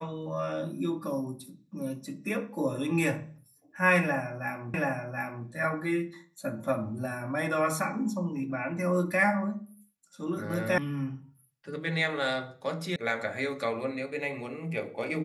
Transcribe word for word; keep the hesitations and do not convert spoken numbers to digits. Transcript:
yêu cầu trực, trực tiếp của doanh nghiệp, hai là làm là làm theo cái sản phẩm là may đo sẵn xong thì bán theo ơ cao ấy, số lượng ơ cao. Ừ. Thực ra bên em là có chia làm cả hai yêu cầu luôn. Nếu bên anh muốn kiểu có yêu